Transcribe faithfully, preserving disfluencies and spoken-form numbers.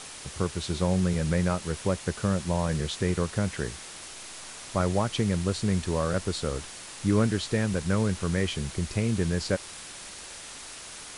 for purposes only and may not reflect the current law in your state or country. By watching and listening to our episode, you understand that no information contained in this episode